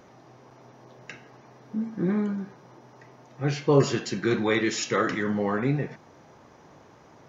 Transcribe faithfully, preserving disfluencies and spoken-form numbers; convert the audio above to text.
Mm-hmm. I suppose it's a good way to start your morning. If